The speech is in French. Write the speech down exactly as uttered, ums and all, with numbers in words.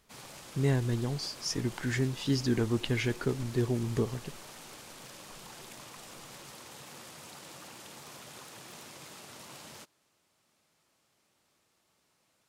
Né à Mayence, c'est le plus jeune fils de l'avocat Jacob Derenbourg.